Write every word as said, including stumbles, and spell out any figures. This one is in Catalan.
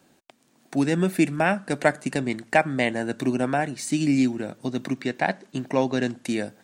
Podem afirmar que pràcticament cap mena de programari sigui lliure o de propietat inclou garantia.